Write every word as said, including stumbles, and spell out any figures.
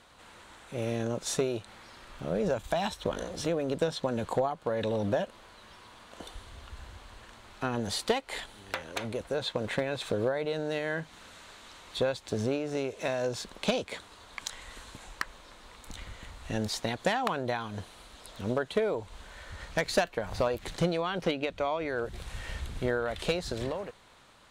And let's see. Oh, he's a fast one. Let's see if we can get this one to cooperate a little bit on the stick. And we'll get this one transferred right in there. Just as easy as cake. And snap that one down. Number two. et cetera. So you continue on until you get all your, your uh, cases loaded.